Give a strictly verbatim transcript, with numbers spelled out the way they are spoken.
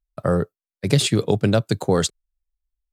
or I guess you opened up the course.